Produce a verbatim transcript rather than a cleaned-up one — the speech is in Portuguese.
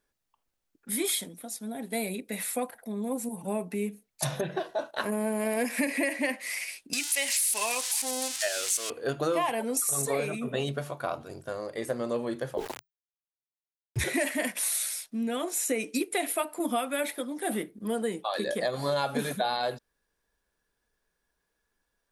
Vixe, não faço a menor ideia. Hiperfoca com um novo hobby. Ah, hiperfoco. É, eu sou. Eu, quando eu Cara, não foco em alguma coisa, eu tô sei. bem hiperfocado. Então, esse é meu novo hiperfoco. Não sei. Hiperfoco com hobby eu acho que eu nunca vi. Manda aí, o que Olha, que é é? uma habilidade